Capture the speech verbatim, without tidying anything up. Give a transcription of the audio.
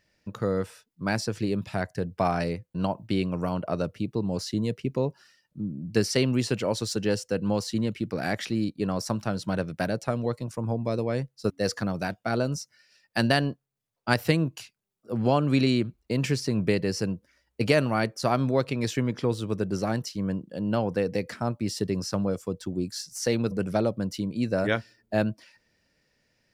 curve massively impacted by not being around other people, more senior people. The same research also suggests that more senior people actually, you know, sometimes might have a better time working from home, by the way. So there's kind of that balance. And then I think one really interesting bit is, and again, right, so I'm working extremely closely with the design team, and, and no, they, they can't be sitting somewhere for two weeks. Same with the development team either. Yeah. Um,